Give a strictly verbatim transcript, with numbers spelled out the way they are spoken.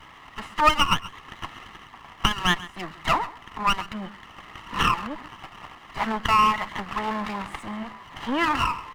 before that. Unless you don't want to be Maui, demigod of the wind and sea, hero